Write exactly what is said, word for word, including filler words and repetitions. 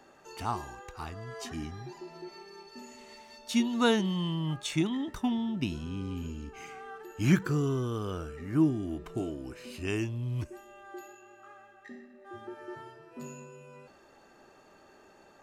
照弹琴。今问穷通理，渔歌入浦深。